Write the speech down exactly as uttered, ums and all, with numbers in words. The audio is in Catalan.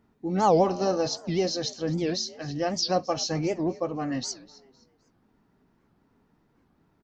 Una horda d'espies estrangers es llança a perseguir-lo per Venècia.